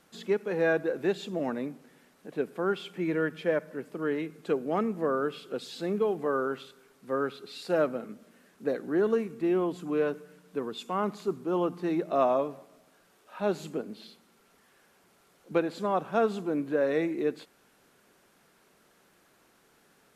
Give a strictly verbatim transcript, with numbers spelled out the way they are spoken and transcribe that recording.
Skip ahead this morning to First Peter chapter three, to one verse, a single verse, verse seven, that really deals with the responsibility of husbands. But it's not Husband Day, it's